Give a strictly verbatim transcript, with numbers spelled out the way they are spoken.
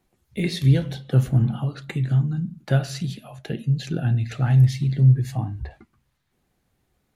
Es wird davon ausgegangen, dass sich auf der Insel eine kleine Siedlung befand.